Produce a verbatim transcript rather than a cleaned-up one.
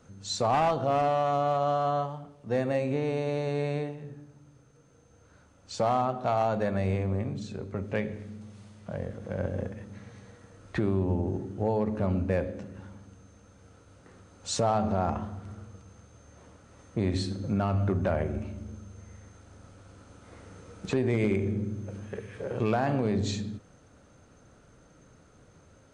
Sakadenaye. Sakadenaye means protect, uh, to overcome death. Saka is not to die. So the language